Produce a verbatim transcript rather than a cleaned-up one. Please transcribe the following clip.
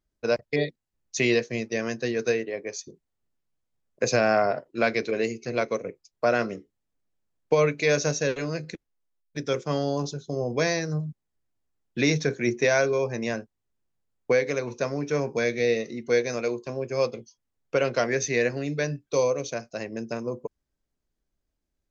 ¿Verdad que sí, definitivamente yo te diría que sí. O sea, la que tú elegiste es la correcta para mí. Porque, o sea, ser un escritor famoso es como, bueno, listo, escribiste algo, genial. Puede que le guste a muchos o puede que, y puede que no le guste a muchos otros. Pero en cambio, si eres un inventor, o sea, estás inventando